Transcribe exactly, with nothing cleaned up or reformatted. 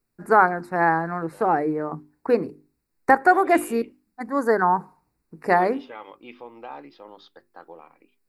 zona, cioè non lo so io. Quindi, tartarughe sì, I- meduse no, Allora ok? diciamo, i fondali sono spettacolari.